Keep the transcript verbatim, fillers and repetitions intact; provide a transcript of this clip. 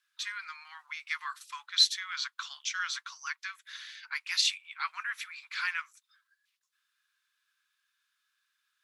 to, and the more we give our focus to as a culture, as a collective, I guess you, I wonder if we can kind of